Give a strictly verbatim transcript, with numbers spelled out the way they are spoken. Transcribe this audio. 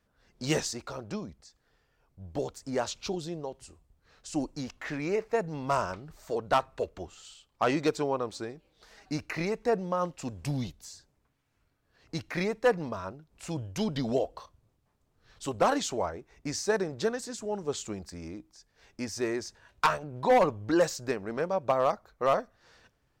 Yes, he can do it, but he has chosen not to. So he created man for that purpose. Are you getting what I'm saying? He created man to do it. He created man to do the work. So that is why he said in Genesis one verse twenty-eight, he says, and God blessed them. Remember Barak, right?